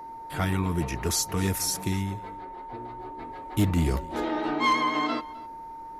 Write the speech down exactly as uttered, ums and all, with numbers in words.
Michajlovič Dostojevskij, Idiot.